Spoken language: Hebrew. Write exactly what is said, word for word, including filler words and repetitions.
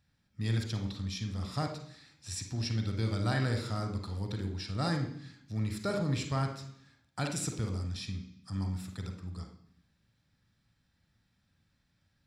מ-אלף תשע מאות חמישים ואחת. זה סיפור שמדבר על לילה אחד בקרבות על ירושלים, והוא נפתח במשפט, אל תספר לאנשים, אמר מפקד הפלוגה.